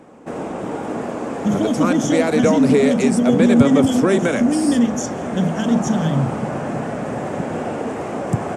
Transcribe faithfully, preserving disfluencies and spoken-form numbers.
And the time to be added on here is a minimum of three minutes. Three minutes of added time.